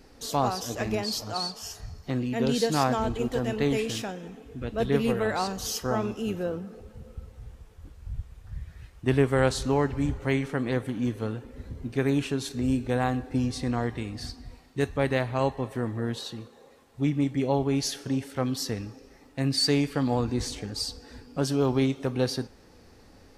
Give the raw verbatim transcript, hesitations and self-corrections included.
us against us. And lead, and lead us not, not into temptation, but, but deliver us from evil. Deliver us, Lord, we pray, from every evil. Graciously grant peace in our days, that by the help of your mercy we may be always free from sin and safe from all distress, as we await the blessed